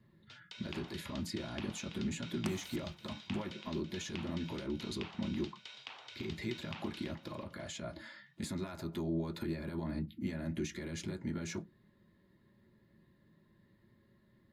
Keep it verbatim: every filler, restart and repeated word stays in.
betett egy francia ágyat, stb. stb. És kiadta. Vagy adott esetben, amikor elutazott mondjuk két hétre, akkor kiadta a lakását. Viszont látható volt, hogy erre van egy jelentős kereslet, mivel sok